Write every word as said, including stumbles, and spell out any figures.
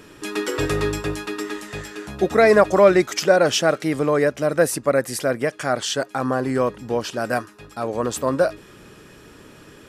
Ukraina qurolli kuchlari sharqiy viloyatlarda separatistlarga qarshi amaliyot boshladi. Afg'onistonda